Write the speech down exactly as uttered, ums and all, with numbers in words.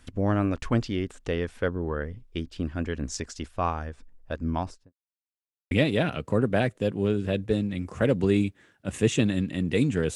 Born on the twenty-eighth day of February, eighteen sixty-five, at Mauston. Yeah, yeah, a quarterback that was had been incredibly efficient and, and dangerous.